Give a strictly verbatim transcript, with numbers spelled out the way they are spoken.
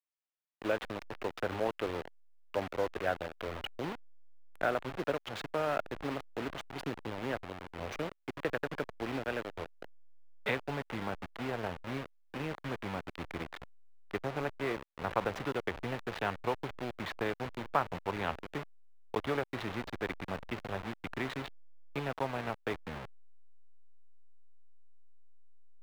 τουλάχιστον το θερμότερο των προ τριάντα ετών, ας πούμε. Αλλά από εκεί και πέρα, όπως σας είπα, πρέπει να είμαστε πολύ προσεκτικοί στην επικοινωνία αυτών των προγνώσεων, γιατί διακατεύεται από πολύ μεγάλη αβεβαιότητα. Έχουμε κλιματική αλλαγή ή έχουμε κλιματική κρίση? Και θα ήθελα και να φανταστείτε ότι απευθύνεστε σε ανθρώπους που πιστεύουν, και υπάρχουν πολλοί άνθρωποι, ότι όλη αυτή η συζήτηση περί κλιματικής αλλαγής και κρίσης είναι ακόμα ένα fake news.